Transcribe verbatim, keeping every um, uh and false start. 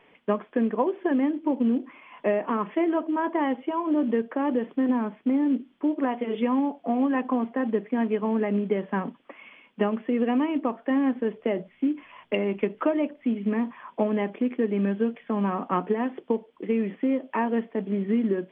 Donc, c'est une grosse semaine pour nous. Euh, en fait, l'augmentation là, de cas de semaine en semaine pour la région, on la constate depuis environ la mi-décembre. Donc, c'est vraiment important à ce stade-ci euh, que collectivement, on applique là, les mesures qui sont en, en place pour réussir à restabiliser le